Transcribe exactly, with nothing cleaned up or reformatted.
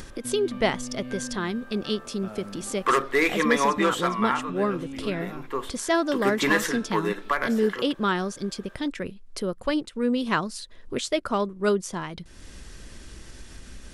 It seemed best at this time, in eighteen fifty-six, as Missus Mott was much worn with care, to sell the large house in town and move eight miles into the country to a quaint, roomy house which they called Roadside.